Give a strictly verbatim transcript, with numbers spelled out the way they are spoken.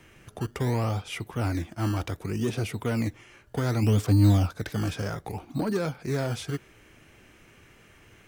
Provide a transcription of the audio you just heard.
kutoa shukrani ama hata kurejesha shukrani kwa yale ambayo umefanywa katika maisha yako. Moja ya shirika